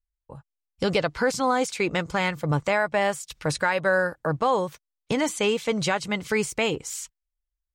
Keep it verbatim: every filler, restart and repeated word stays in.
You'll get a personalized treatment plan from a therapist, prescriber, or both in a safe and judgment-free space.